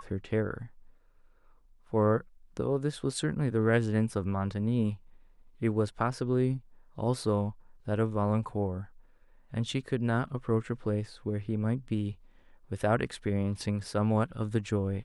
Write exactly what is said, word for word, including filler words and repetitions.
her terror. For though this was certainly the residence of Montagny, it was possibly also that of Valancourt, and she could not approach a place where he might be without experiencing somewhat of the joy